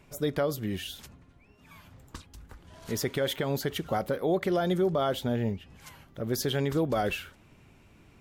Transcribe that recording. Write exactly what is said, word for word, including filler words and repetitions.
deitar os bichos. Esse aqui eu acho que é um cento e setenta e quatro. Ou aquele lá é nível baixo, né, gente? Talvez seja nível baixo.